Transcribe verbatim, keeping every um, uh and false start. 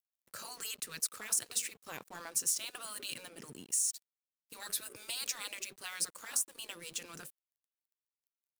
co-lead to its cross-industry platform on sustainability in the Middle East. He works with major energy players across the MENA region with a